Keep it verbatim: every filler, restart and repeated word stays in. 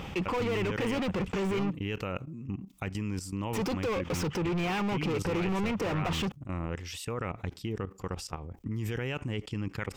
e cogliere l'occasione per presentare. Innanzitutto sottolineiamo che per il momento è ambasciatore режиссера Акиры Куросавы. Невероятная кинокартина.